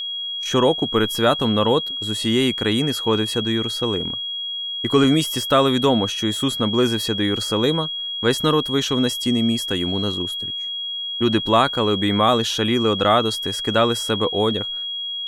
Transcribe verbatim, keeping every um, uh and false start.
Щороку перед святом народ з усієї країни сходився до Єрусалима. І коли в місті стало відомо, що Ісус наблизився до Єрусалима, весь народ вийшов на стіни міста йому назустріч. Люди плакали, обіймали, шаліли од радости, скидали з себе одяг,